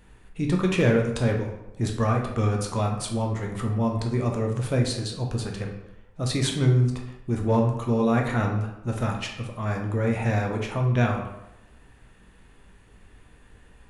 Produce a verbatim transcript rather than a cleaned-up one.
He took a chair at the table, his bright bird's glance wandering from one to the other of the faces opposite him, as he smoothed with one claw-like hand the thatch of iron-grey hair which hung down.